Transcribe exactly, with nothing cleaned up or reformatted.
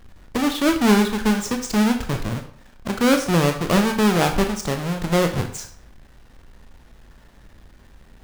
In the short years between sixteen and twenty, a girl's love will undergo rapid and steady developments.